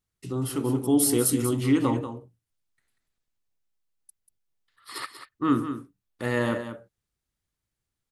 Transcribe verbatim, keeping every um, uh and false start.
Não chegou no consenso de onde ir, não. Hum, é,